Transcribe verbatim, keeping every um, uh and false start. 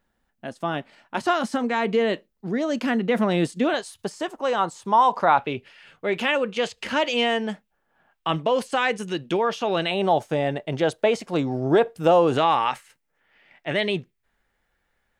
That's fine. I saw some guy did it really kind of differently. He was doing it specifically on small crappie, where he kind of would just cut in on both sides of the dorsal and anal fin and just basically rip those off. And then he'd